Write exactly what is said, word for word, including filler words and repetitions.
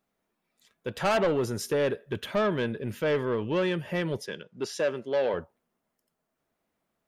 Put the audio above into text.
The title was instead determined in favour of William Hamilton, the seventh Lord.